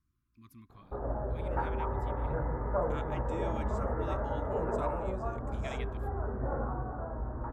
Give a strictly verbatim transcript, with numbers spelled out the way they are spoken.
What's it called? Oh, you don't have an Apple T V? Uh, I do. I just have a really old one, so I don't use it. You gotta get the